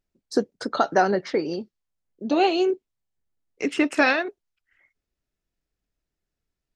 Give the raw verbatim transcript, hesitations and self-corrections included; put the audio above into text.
to, to cut down a tree. Dwayne, it's your turn.